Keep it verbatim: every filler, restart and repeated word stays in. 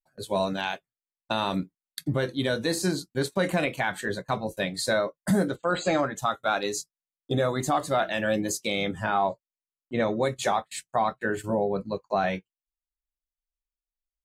as well in that. Um, but, you know, this is this play kind of captures a couple things. So the first thing I want to talk about is, you know, we talked about entering this game, how, you know, what Josh Proctor's role would look like